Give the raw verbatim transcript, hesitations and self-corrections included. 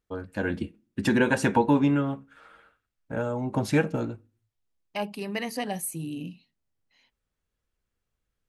Karol G. De hecho, creo que hace poco vino a un concierto acá. Aquí en Venezuela sí.